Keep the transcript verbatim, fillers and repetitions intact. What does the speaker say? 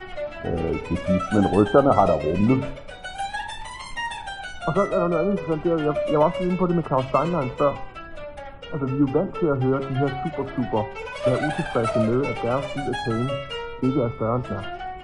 Det gik, men rygterne har der rumlet. Og så er der noget andet interessant, jeg, jeg var også inde på det med Claus Steinlein før. Altså, vi er jo vant til at høre de her superklubber være utilfredse med, at deres bid af kagen ikke er større end der.